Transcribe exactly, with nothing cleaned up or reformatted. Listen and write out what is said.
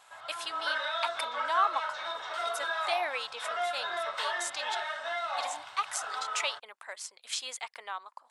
If you mean economical, it's a very different thing from being stingy. It is an excellent trait in a person if she is economical.